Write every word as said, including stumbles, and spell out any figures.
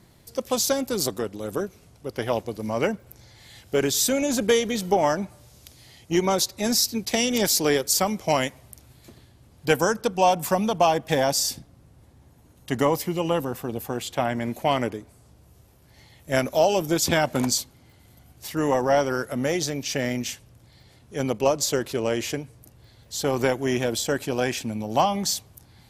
The placenta is a good liver with the help of the mother. But as soon as a baby's born, you must instantaneously at some point divert the blood from the bypass to go through the liver for the first time in quantity. And all of this happens through a rather amazing change in the blood circulation, so that we have circulation in the lungs,